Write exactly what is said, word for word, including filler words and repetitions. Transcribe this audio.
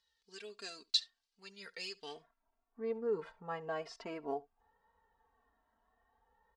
Little goat, when you're able, remove my nice table.